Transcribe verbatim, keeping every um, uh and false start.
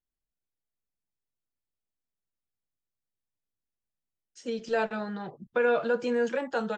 Sí, claro, no, pero lo tienes rentando